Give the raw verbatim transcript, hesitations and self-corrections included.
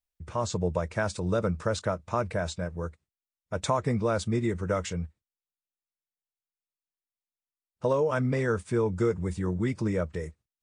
Possible by Cast eleven Prescott Podcast Network, a Talking Glass Media production. Hello, I'm Mayor Phil Good with your weekly update.